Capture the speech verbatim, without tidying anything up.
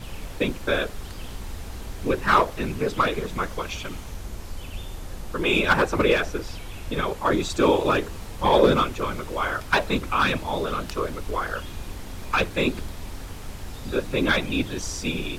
think that without, and here's my here's my question. For me, I had somebody ask this, you know, are you still like all in on Joey Maguire? I think I am all in on Joey Maguire. I think the thing I need to see